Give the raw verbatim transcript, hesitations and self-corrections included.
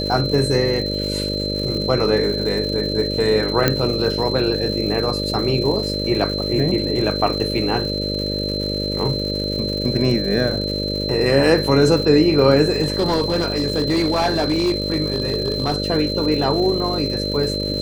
antes de, bueno, de, de, de, de que Renton les robe el, el dinero a sus amigos y la, ¿sí? y, y, y la parte final, ¿no? No tenía idea. Eh, por eso te digo, es, es como, bueno, o sea, yo igual la vi, prim- de, de, más chavito vi la uno y después